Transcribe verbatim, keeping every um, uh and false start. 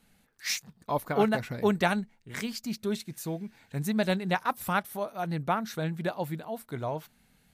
Auf Charakterschein. Und, und dann richtig durchgezogen. Dann sind wir dann in der Abfahrt vor, an den Bahnschwellen wieder auf ihn aufgelaufen.